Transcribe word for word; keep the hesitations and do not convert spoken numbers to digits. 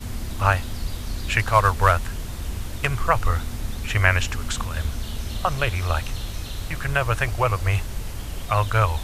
I... She caught her breath. Improper, she managed to exclaim. Unladylike. You can never think well of me. I'll go.